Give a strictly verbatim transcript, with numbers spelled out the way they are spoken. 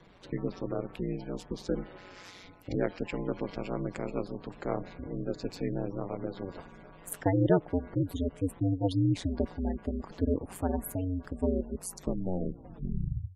gospodarki. W związku z tym, jak to ciągle powtarzamy, każda złotówka inwestycyjna jest na wagę złota. W skali roku budżet jest najważniejszym dokumentem, który uchwala Sejmik Województwa M O L.